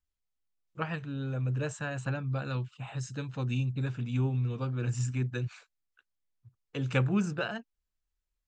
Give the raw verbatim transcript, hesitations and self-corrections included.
راح المدرسة، يا سلام بقى لو في حصتين فاضيين كده في اليوم، الموضوع بيبقى لذيذ جدا. الكابوس بقى